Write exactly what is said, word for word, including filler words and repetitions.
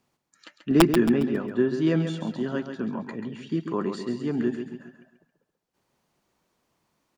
Les deux meilleurs deuxièmes sont directement qualifiés pour les seizièmes de finale.